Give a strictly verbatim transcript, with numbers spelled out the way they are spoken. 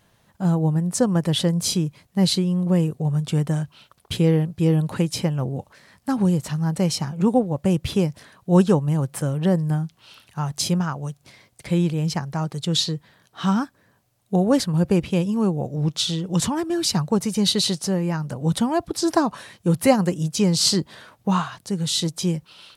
呃，我们这么的生气，那是因为我们觉得别人别人亏欠了我。那我也常常在想，如果我被骗，我有没有责任呢？啊，起码我可以联想到的就是啊，我为什么会被骗？因为我无知，我从来没有想过这件事是这样的，我从来不知道有这样的一件事。哇，这个世界